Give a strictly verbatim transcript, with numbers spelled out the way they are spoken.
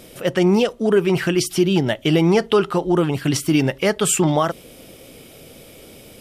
Это не уровень холестерина или не только уровень холестерина, это суммарный